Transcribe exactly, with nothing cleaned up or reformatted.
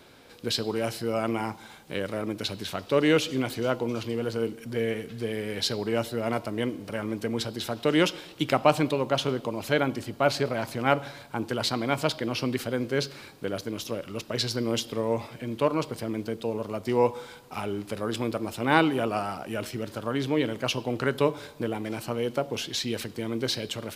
de seguridad ciudadana eh, realmente satisfactorios y una ciudad con unos niveles de, de, de seguridad ciudadana también realmente muy satisfactorios y capaz, en todo caso, de conocer, anticiparse y reaccionar ante las amenazas que no son diferentes de las de nuestro, los países de nuestro entorno, especialmente todo lo relativo al terrorismo internacional y, a la, y al ciberterrorismo, y en el caso concreto de la amenaza de ETA, pues sí, efectivamente se ha hecho referencia